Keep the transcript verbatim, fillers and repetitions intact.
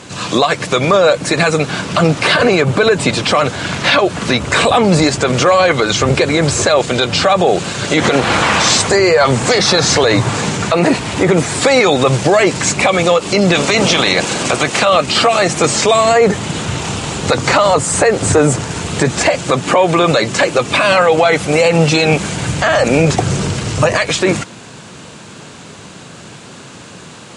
Like the Mercs, it has an uncanny ability to try and help the clumsiest of drivers from getting himself into trouble. You can steer viciously, and then you can feel the brakes coming on individually as the car tries to slide. The car's sensors detect the problem, they take the power away from the engine, and they actually